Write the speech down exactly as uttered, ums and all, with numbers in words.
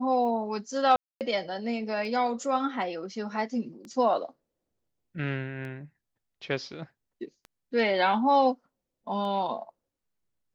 哦，我知道瑞典的那个药妆还有些还挺不错的。嗯，确实。对，然后哦，